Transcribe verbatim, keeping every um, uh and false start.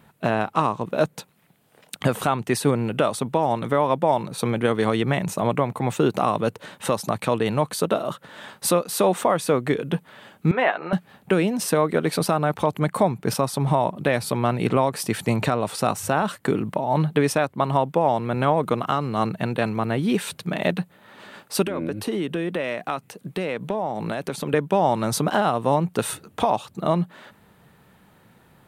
eh, arvet fram tills hon dör. Så barn, våra barn som då vi har gemensamma, de kommer få ut arvet först när Caroline också dör. Så so far so good. Men då insåg jag liksom så här, när jag pratade med kompisar som har det som man i lagstiftningen kallar för så här särkullbarn. Det vill säga att man har barn med någon annan än den man är gift med. Så då mm. betyder ju det att det barnet, eftersom det är barnen som ärver inte partnern,